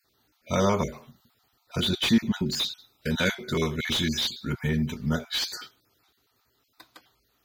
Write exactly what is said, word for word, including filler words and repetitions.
However, his achievements in outdoor races remained mixed.